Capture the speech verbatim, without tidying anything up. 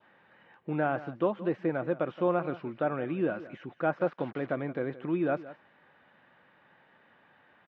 Unas dos decenas de personas resultaron heridas y sus casas completamente destruidas,